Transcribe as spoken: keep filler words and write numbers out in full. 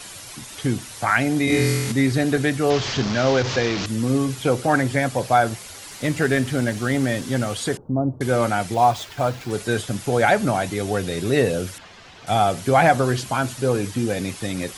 to find these, these individuals, to know if they've moved. So for an example, if I've entered into an agreement, you know, six months ago and I've lost touch with this employee, I have no idea where they live. Uh, do I have a responsibility to do anything at